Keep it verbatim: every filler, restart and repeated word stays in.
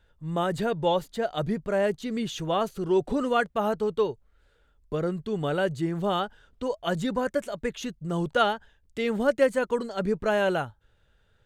माझ्या बॉसच्या अभिप्रायाची मी श्वास रोखून वाट पाहत होतो, परंतु मला जेव्हा तो अजिबातच अपेक्षित नव्हता तेव्हा त्याच्याकडून अभिप्राय आला.